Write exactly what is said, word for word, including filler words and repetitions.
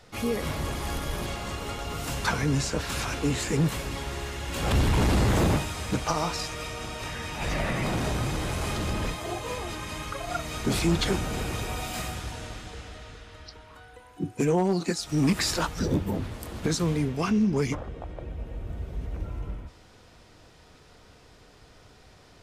Here. Time is a funny thing. The past. The future. It all gets mixed up. There's only one way.